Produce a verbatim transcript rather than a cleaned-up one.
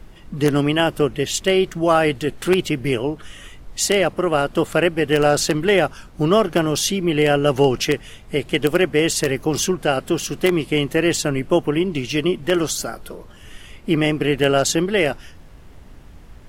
denominato The Statewide Treaty Bill, se approvato farebbe dell'Assemblea un organo simile alla Voce e che dovrebbe essere consultato su temi che interessano i popoli indigeni dello Stato. I membri dell'Assemblea